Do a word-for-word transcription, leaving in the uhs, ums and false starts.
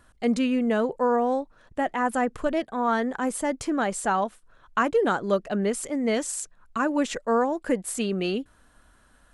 And do you know, Earl, that as I put it on, I said to myself, I do not look amiss in this. I wish Earl could see me.